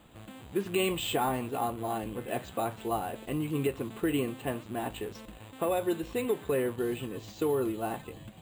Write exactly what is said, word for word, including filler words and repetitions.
This game shines online with Xbox Live, and you can get some pretty intense matches. However, the single-player version is sorely lacking.